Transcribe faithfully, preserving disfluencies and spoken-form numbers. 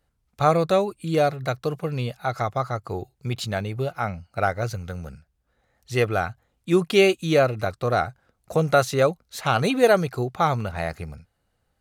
भारतआव E R डाक्टरफोरनि आखा-फाखाखौ मिथिनानैबो आं रागा जोंदोंमोन, जेब्ला इउ के इ आर डाक्टरा घन्टासेआव सानै बेरामिखौ फाहामनो हायाखैमोन!